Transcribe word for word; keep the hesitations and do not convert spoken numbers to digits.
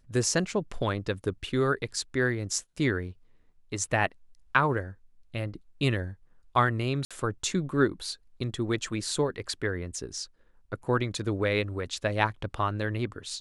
The central point of the pure experience theory is that outer and inner are names for two groups into which we sort experiences, according to the way in which they act upon their neighbors.